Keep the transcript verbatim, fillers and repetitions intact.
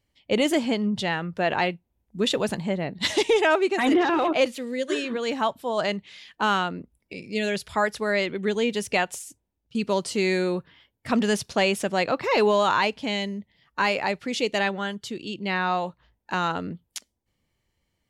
It is a hidden gem, but I wish it wasn't hidden, you know, because I know. It, it's really, really helpful. And, um, you know, there's parts where it really just gets people to come to this place of like, okay, well, I can, I, I appreciate that I want to eat now, um,